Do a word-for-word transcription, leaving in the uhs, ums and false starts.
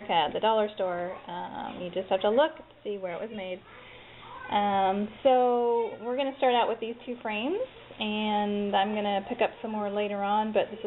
at the dollar store. Um, you just have to look to see where it was made. Um, so we're going to start out with these two frames, and I'm going to pick up some more later on, but this is